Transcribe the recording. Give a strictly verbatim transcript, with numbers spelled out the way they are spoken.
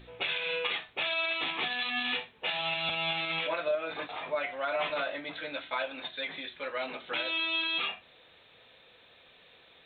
One of those, it's like right on the, in between the five and the six, you just put it right on the fret.